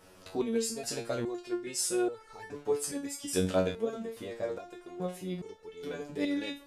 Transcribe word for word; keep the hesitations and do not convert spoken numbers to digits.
Universitățile care vor trebui să aibă porțile deschise într-adevăr de fiecare dată când vor fi grupurile de elevi